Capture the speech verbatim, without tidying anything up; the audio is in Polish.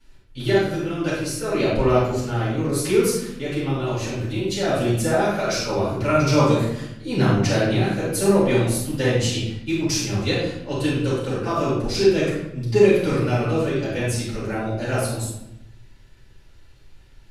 Jak wygląda historia Polaków na Euroskills? Jakie mamy osiągnięcia w liceach, szkołach branżowych i na uczelniach? Co robią studenci i uczniowie? O tym dr Paweł Poszytek, dyrektor Narodowej Agencji Programu Erasmus.